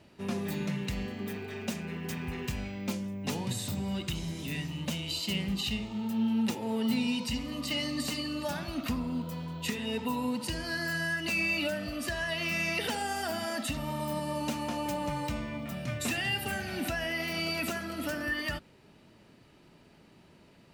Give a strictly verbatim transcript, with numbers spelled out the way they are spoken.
我说姻缘一线牵，我历尽千辛万苦，却不知你人在何处。雪纷飞，纷纷扬。